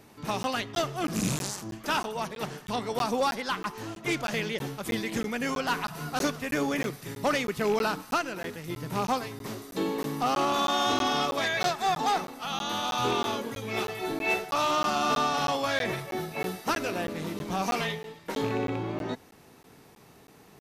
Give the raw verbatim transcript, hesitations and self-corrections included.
Pahalai, uh, uh, Tawahila, Tongawahuahila, Ibahili, I feel the Kumanula, I hope to do it. Holy with Chola, Hanalay, the heat of Pahalai. Oh, wait, oh, oh, oh, oh, oh, wait, Hanalay, the heat of Pahalai.